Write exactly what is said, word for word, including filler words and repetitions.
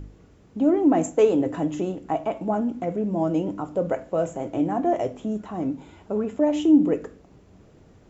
During my stay in the country, I ate one every morning after breakfast and another at tea time, a refreshing break.